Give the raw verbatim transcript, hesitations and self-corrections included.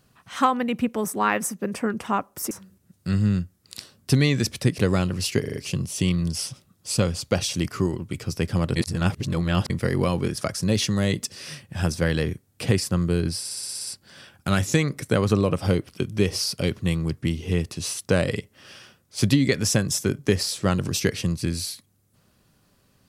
how many people's lives have been turned topsy. Mm-hmm. To me, this particular round of restrictions seems so especially cruel because they come out of it in Africa, doing very well with its vaccination rate. It has very low case numbers. And I think there was a lot of hope that this opening would be here to stay. So do you get the sense that this round of restrictions is